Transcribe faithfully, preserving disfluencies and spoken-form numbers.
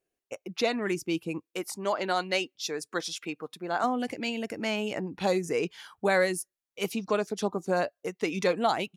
generally speaking, it's not in our nature as British people to be like, oh, look at me, look at me, and posy. Whereas if you've got a photographer that you don't like,